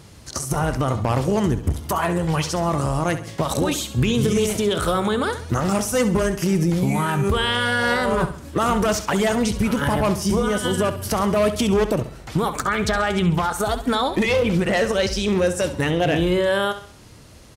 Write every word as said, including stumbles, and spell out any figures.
Қыздар айтылар бар ғой, брутальный машиналарға қарайды. Қойш, бейінді местеге қалмай ма? Наңғарсай Бентлиді. Нағым даш, аяғым жетпейді, папам сидениясы ұзап, саған давай кел отыр. Қаншаға дейін басады нау? Ей, біразға шейін басады, наңғара.